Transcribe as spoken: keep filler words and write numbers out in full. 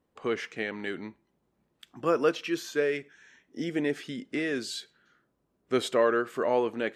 push Cam Newton. But let's just say, even if he is the starter for all of next